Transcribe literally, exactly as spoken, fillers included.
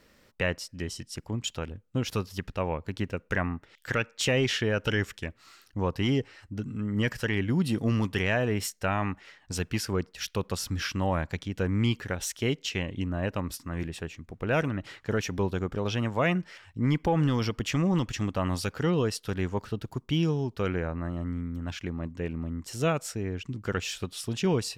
пять-десять секунд, что ли. Ну, что-то типа того. Какие-то прям кратчайшие отрывки. Вот. И некоторые люди умудрялись там записывать что-то смешное, какие-то микроскетчи, и на этом становились очень популярными. Короче, было такое приложение Vine. Не помню уже почему, но почему-то оно закрылось. То ли его кто-то купил, то ли они не нашли модель монетизации. Ну, короче, что-то случилось.